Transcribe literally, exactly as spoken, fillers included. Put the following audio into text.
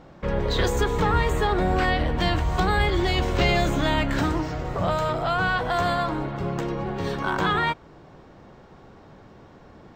Just to find somewhere that finally feels like home. Oh, oh, oh. I